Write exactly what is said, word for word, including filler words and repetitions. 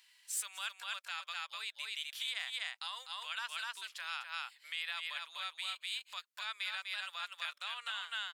समर्थ मुताबिक कोई दिखी है आऊं बड़ा संतुष्ट हा मेरा बटुआ भी पक्का मेरा धन्यवाद करदा होना।